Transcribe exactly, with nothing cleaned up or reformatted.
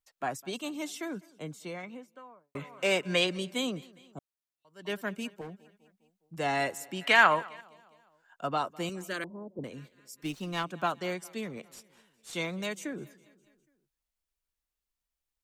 By speaking his truth and sharing his story, it made me think all the different people that speak out about things that are happening, speaking out about their experience, sharing their truth.